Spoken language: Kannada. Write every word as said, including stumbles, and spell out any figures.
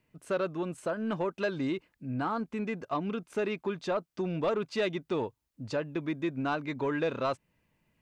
ಅಮೃತ್ಸರದ್ ಒಂದ್ ಸಣ್ಣ್ ಹೋಟ್ಲಲ್ಲಿ ನಾನ್ ತಿಂದಿದ್ ಅಮೃತ್ಸರಿ ಕುಲ್ಚಾ ತುಂಬಾ ರುಚಿಯಾಗಿತ್ತು. ಜಡ್ಡ್ ಬಿದ್ದಿದ್ ನಾಲ್ಗೆಗೊಳ್ಳೆ ರಸ